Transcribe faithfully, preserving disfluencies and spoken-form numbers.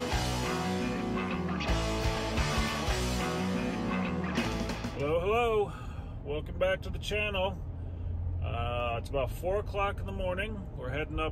Hello, hello. Welcome back to the channel. Uh, it's about four o'clock in the morning. We're heading up